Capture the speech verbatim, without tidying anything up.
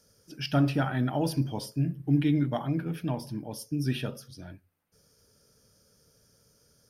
stand hier ein Außenposten, um gegenüber Angriffen aus dem Osten sicher zu sein.